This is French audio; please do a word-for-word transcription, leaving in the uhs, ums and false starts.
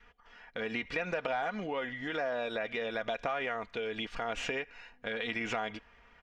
Euh, les plaines d'Abraham, où a eu lieu la, la, la bataille entre les Français euh, et les Anglais.